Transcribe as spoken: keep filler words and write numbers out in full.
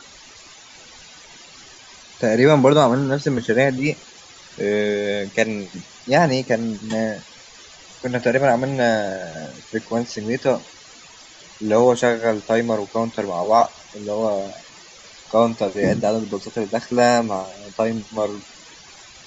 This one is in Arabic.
تقريبا برضه عملنا نفس المشاريع دي. آه كان يعني كان آه كنا تقريبا عملنا frequency meter اللي هو شغل تايمر وكاونتر مع بعض، اللي هو كاونتر يعد عدد الباصات اللي داخلة مع تايمر